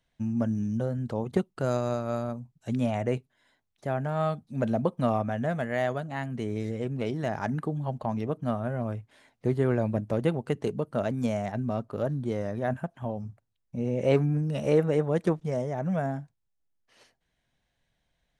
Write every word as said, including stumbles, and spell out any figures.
Mình nên tổ chức ờ, ở nhà đi, cho nó mình làm bất ngờ, mà nếu mà ra quán ăn thì em nghĩ là ảnh cũng không còn gì bất ngờ nữa rồi. Kiểu như là mình tổ chức một cái tiệc bất ngờ ở nhà, anh mở cửa anh về cái anh hết hồn. Thì em em em ở chung nhà với ảnh mà.